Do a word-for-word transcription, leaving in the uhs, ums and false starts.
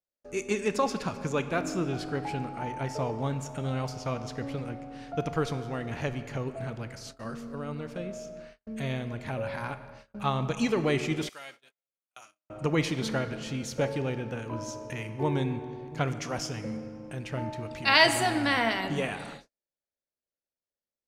It, it's also tough because like that's the description I, I saw once, and then I also saw a description like that the person was wearing a heavy coat and had like a scarf around their face and like had a hat. Um, but either way, she described it. Uh, the way she described it, she speculated that it was a woman kind of dressing and trying to appear as a man. Yeah.